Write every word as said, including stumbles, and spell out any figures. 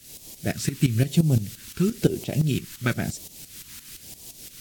bạn sẽ tìm ra cho mình thứ tự trải nghiệm mà bạn